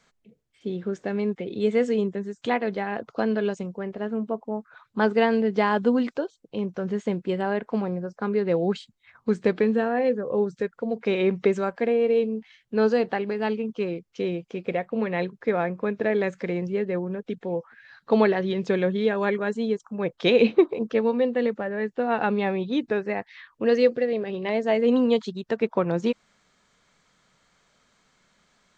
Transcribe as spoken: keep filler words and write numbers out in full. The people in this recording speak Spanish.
Sí, justamente. Y es eso. Y entonces, claro, ya cuando los encuentras un poco más grandes, ya adultos, entonces se empieza a ver como en esos cambios de, uy, usted pensaba eso, o usted como que empezó a creer en, no sé, tal vez alguien que, que, que crea como en algo que va en contra de las creencias de uno, tipo como la cienciología o algo así, y es como de qué, ¿en qué momento le pasó esto a, a mi amiguito? O sea, uno siempre se imagina es a ese niño chiquito que conocí.